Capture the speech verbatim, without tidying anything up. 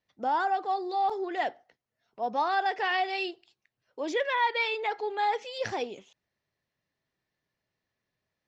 بارك الله لك وبارك عليك وجمع بينكما في خير.